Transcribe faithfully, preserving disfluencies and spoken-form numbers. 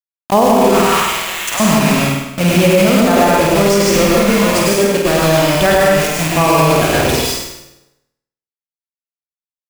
All week, all morning, and he had no doubt the horses broke the horses of the ground in the darkness and followed the others.